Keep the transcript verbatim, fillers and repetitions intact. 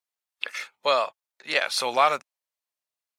Well, yeah, so a lot of